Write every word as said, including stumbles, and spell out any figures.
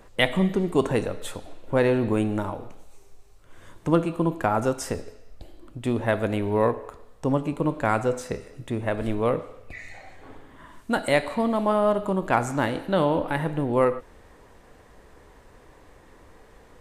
এখন তুমি কোথায় যাচ্ছ? হোয়ার আর ইউ গোয়িং নাও? তোমার কি কোনো কাজ আছে? Do you have any work? তোমার কি কোনো কাজ আছে? Do you have any work? না, এখন আমার কোনো কাজ নাই। No, I have no work.